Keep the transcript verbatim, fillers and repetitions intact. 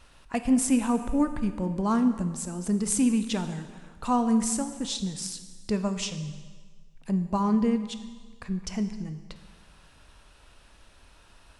I can see how poor people blind themselves and deceive each other, calling selfishness devotion, and bondage contentment.